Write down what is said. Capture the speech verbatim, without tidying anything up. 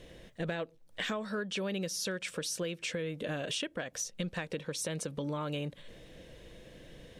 about how her joining a search for slave trade uh, shipwrecks impacted her sense of belonging.